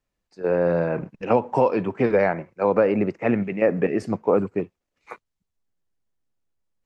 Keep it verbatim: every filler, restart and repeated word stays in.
آه، اللي هو القائد وكده، يعني اللي هو بقى إيه اللي بيتكلم بنيا- باسم القائد وكده.